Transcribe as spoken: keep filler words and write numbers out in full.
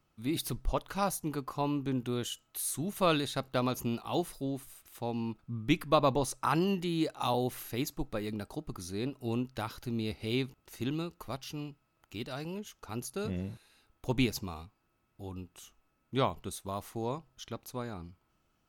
Wie ich zum Podcasten gekommen bin, durch Zufall. Ich habe damals einen Aufruf vom Big Baba Boss Andi auf Facebook bei irgendeiner Gruppe gesehen und dachte mir, hey, Filme, quatschen, geht eigentlich, kannst du? Mhm. Probier's mal. Und ja, das war vor, ich glaube, zwei Jahren.